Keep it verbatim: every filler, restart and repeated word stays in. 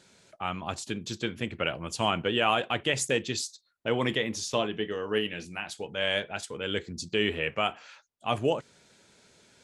Um, I just didn't just didn't think about it on the time. But yeah, I, I guess they're just they want to get into slightly bigger arenas, and that's what they're that's what they're looking to do here. But I've watched